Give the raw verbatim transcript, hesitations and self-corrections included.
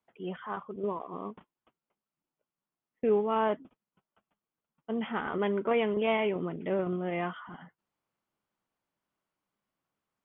สวัสดีค่ะคุณหมอคือว่าปัญหามันก็ยังแย่อยู่เหมือนเดิมเลยอะค่ะ